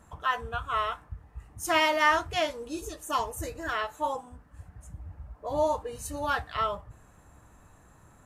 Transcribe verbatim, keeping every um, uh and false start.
กันนะคะแชร์แล้วเก่งยี่สิบสองสิงหาคมโอ้ปีชวดเอา